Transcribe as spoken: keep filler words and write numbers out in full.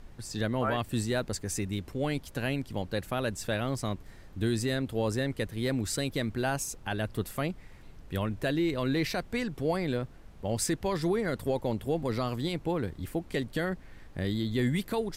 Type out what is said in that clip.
Si jamais on ouais. va en fusillade, parce que c'est des points qui traînent qui vont peut-être faire la différence entre deuxième, troisième, quatrième ou cinquième place à la toute fin. Puis on est allé, on l'a échappé le point, là. On ne sait pas jouer un trois contre trois. Moi, j'en reviens pas, là. Il faut que quelqu'un... Euh, il y a huit coachs